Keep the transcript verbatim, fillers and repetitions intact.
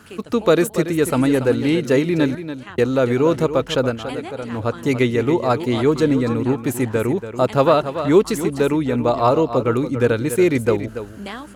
ತುರ್ತು ಪರಿಸ್ಥಿತಿಯ ಸಮಯದಲ್ಲಿ ಜೈಲಿನಲ್ಲಿ ಎಲ್ಲ ವಿರೋಧ ಪಕ್ಷದ ನಾಯಕರನ್ನು ಹತ್ಯೆಗೈಯಲು ಆಕೆ ಯೋಜನೆಯನ್ನು ರೂಪಿಸಿದ್ದರು ಅಥವಾ ಯೋಚಿಸಿದ್ದರು ಎಂಬ ಆರೋಪಗಳು ಇದರಲ್ಲಿ ಸೇರಿದ್ದವು.